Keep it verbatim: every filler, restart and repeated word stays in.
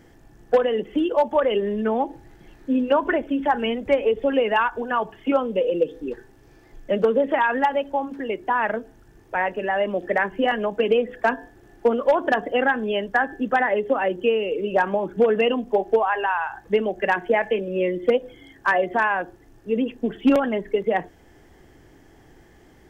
por el sí o por el no, y no precisamente eso le da una opción de elegir. Entonces se habla de completar para que la democracia no perezca con otras herramientas, y para eso hay que, digamos, volver un poco a la democracia ateniense, a esas discusiones que se hacen